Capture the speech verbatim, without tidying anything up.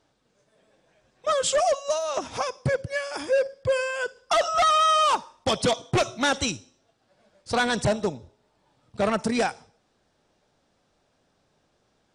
Masya Allah, Habibnya hebat. Allah, pojok plek mati, serangan jantung karena teriak.